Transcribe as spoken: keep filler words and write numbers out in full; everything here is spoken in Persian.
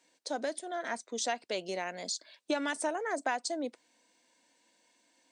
تا بتونن از پوشک بگیرنش، یا مثلا از بچه می